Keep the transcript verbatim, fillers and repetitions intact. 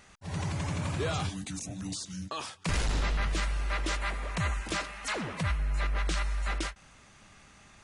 Yeah. Uh.